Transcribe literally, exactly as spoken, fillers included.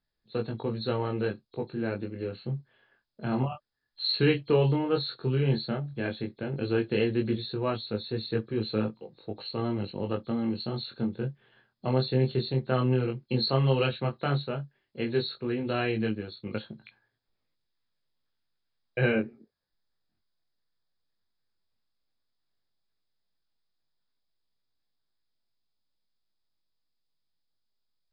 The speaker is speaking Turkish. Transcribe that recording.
Zaten Covid zamanında popülerdi biliyorsun. E, Ama sürekli olduğunda da sıkılıyor insan gerçekten. Özellikle evde birisi varsa, ses yapıyorsa, fokuslanamıyorsan, odaklanamıyorsan sıkıntı. Ama seni kesinlikle anlıyorum. İnsanla uğraşmaktansa evde sıkılayım daha iyidir diyorsundur. Evet.